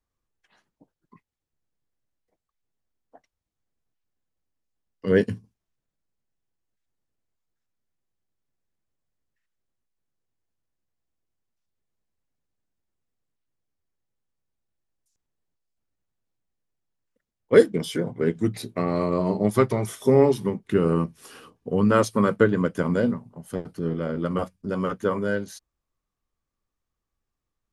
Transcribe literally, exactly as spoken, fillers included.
Oui, oui, bien sûr. Bah, écoute, euh, en fait, en France, donc, euh, on a ce qu'on appelle les maternelles. En fait, euh, la, la, ma- la maternelle,